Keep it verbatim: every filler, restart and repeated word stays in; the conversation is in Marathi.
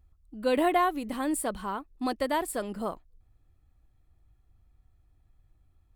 गढडा विधानसभा मतदारसंघ